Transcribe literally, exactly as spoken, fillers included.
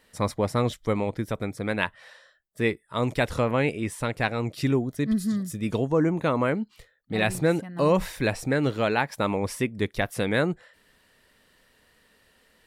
cent soixante, je pouvais monter certaines semaines à, tu sais, entre quatre-vingts et cent quarante kilos, tu sais, mm-hmm. c'est des gros volumes quand même. Mais oui, la semaine off, la semaine relax dans mon cycle de quatre semaines,